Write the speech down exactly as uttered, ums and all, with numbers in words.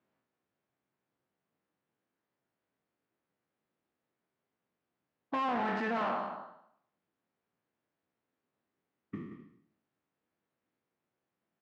哦，我知道。